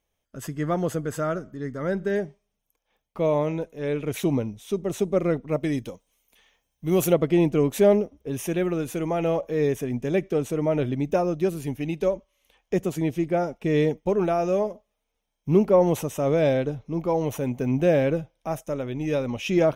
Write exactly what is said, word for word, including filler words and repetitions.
Así que vamos a empezar directamente con el resumen, súper, súper rapidito. Vimos una pequeña introducción. El cerebro del ser humano es, el intelecto del ser humano es limitado, Dios es infinito. Esto significa que, por un lado, nunca vamos a saber, nunca vamos a entender hasta la venida de Moshiach,